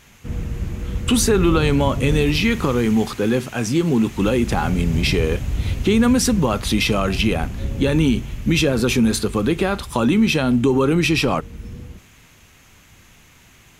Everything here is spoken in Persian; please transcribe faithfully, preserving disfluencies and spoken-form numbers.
تو سلولای ما انرژی کارهای مختلف از یه مولکولایی تأمین میشه که اینا مثل باتری شارژی هن. یعنی میشه ازشون استفاده کرد، خالی میشن، دوباره میشه شارژ.